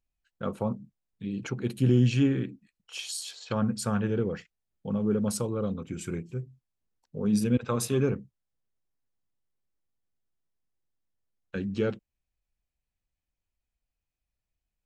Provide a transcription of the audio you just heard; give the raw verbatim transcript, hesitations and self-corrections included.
Ya fan, e, çok etkileyici ç- sahne- sahneleri var. Ona böyle masallar anlatıyor sürekli. O izlemeni tavsiye ederim. E, Ger